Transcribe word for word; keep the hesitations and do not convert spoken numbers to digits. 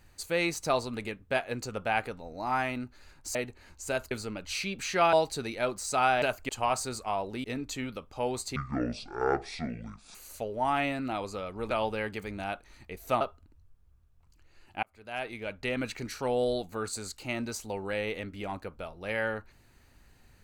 face, tells him to get back into the back of the line. Seth gives him a cheap shot to the outside. Seth tosses Ali into the post. He goes absolutely flying. That was a really well there, giving that a thumb up. After that, you got Damage Control versus Candice LeRae and Bianca Belair.